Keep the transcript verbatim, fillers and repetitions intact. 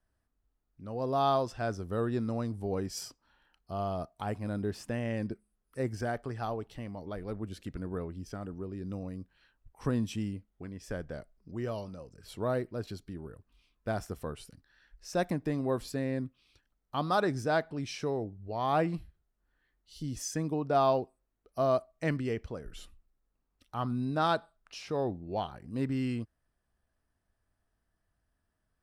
Noah Lyles has a very annoying voice. Uh, I can understand exactly how it came out. Like, like we're just keeping it real. He sounded really annoying, cringy when he said that. We all know this, right? Let's just be real. That's the first thing. Second thing worth saying, I'm not exactly sure why he singled out uh, N B A players. I'm not sure why. Maybe